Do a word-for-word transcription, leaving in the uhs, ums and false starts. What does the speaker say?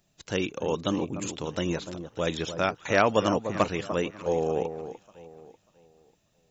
tay oo dan ugu jirto dan yarta waa jirta waxyaabo badan oo ku bariiqday oo